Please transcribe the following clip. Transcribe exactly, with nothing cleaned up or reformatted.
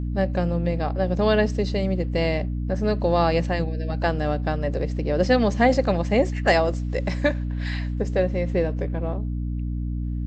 なんかあの目が、なんか友達と一緒に見てて、その子は、いや、最後までわかんないわかんないとかしてきて、私はもう最初からもう先生だよ、つって。そしたら先生だったから。